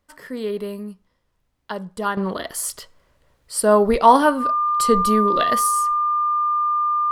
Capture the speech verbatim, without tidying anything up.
creating a done list. So we all have to-do lists.